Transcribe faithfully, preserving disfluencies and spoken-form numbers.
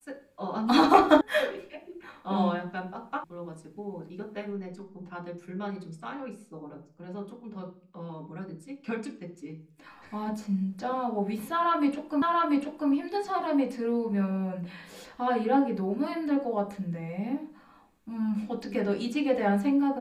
어, 아니. 어, 약간 빡빡 불어가지고 이것 때문에 조금 다들 불만이 좀 쌓여 있어. 그래서 조금 더, 어, 뭐라 해야 되지? 결집됐지. 아, 진짜? 뭐 윗사람이 조금, 사람이 조금 힘든 사람이 들어오면, 아, 일하기 너무 힘들 것 같은데. 음, 어떻게 너 이직에 대한 생각은